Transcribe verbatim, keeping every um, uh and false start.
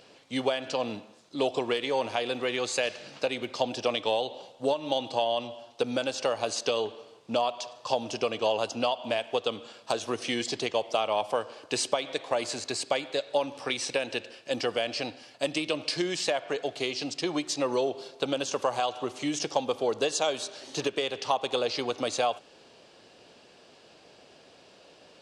You went on local radio, on Highland Radio, said that he would come to Donegal. One month on, the Minister has still not come to Donegal, has not met with them, has refused to take up that offer, despite the crisis, despite the unprecedented intervention. Indeed, on two separate occasions, two weeks in a row, the Minister for Health refused to come before this House to debate a topical issue with myself.